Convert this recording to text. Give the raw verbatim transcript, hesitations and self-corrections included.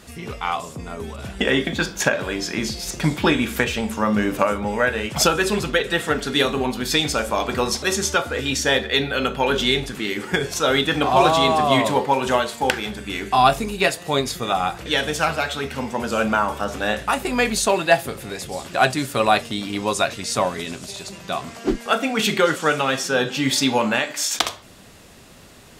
you out of nowhere. Yeah, you can just tell he's, he's completely fishing for a move home already. So this one's a bit different to the other ones we've seen so far because this is stuff that he said in an apology interview. So he did an apology oh. interview to apologise for the interview. Oh, I think he gets points for that. Yeah, this has actually come from his own mouth, hasn't it? I think maybe solid effort for this one. I do feel like he, he was actually sorry and it was just dumb. I think we should go for a nice uh, juicy one next.